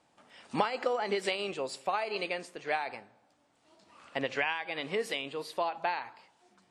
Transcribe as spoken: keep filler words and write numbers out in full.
Michael and his angels fighting against the dragon. And the dragon and his angels fought back.